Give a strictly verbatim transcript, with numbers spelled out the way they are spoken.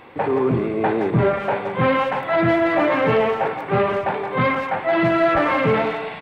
तूने